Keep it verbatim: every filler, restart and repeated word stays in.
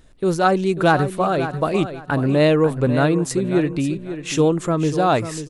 He was highly gratified by it, and an air of benign severity shone from his eyes.